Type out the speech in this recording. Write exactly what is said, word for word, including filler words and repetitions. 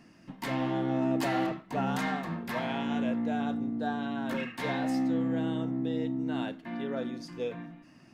Ba, ba, ba, da, da, da, da, just around midnight. Here I use the